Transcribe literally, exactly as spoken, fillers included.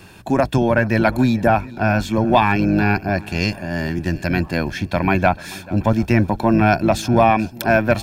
curatore della guida eh, Slow Wine, eh, che eh, evidentemente è uscita ormai da un po' di tempo con la sua eh, versione